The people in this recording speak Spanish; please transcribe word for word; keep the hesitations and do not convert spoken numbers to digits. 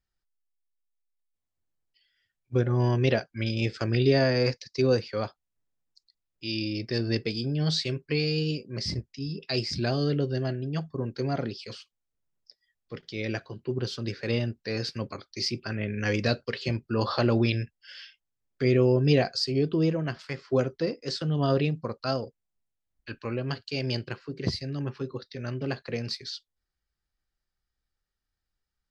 Bueno, mira, mi familia es testigo de Jehová y desde pequeño siempre me sentí aislado de los demás niños por un tema religioso, porque las costumbres son diferentes, no participan en Navidad, por ejemplo, Halloween, pero mira, si yo tuviera una fe fuerte, eso no me habría importado. El problema es que mientras fui creciendo me fui cuestionando las creencias.